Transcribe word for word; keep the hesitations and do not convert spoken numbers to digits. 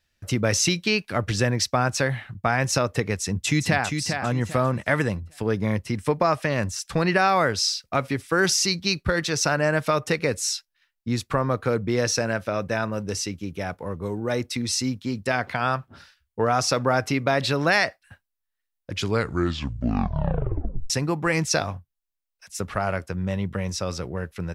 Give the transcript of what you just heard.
To you by SeatGeek, our presenting sponsor. Buy and sell tickets in two taps, two taps on your two phone. Taps. Everything fully guaranteed. Football fans, twenty dollars off your first SeatGeek purchase on N F L tickets. Use promo code B S N F L. Download the SeatGeek app or go right to SeatGeek dot com. We're also brought to you by Gillette. A Gillette razor blade. Single brain cell. That's the product of many brain cells that work from the